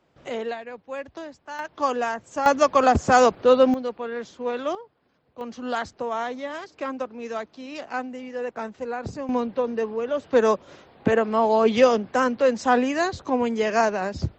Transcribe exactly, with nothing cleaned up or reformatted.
El aeropuerto está colapsado, colapsado. Todo el mundo por el suelo, con las toallas que han dormido aquí. Han debido de cancelarse un montón de vuelos, pero, pero mogollón, tanto en salidas como en llegadas.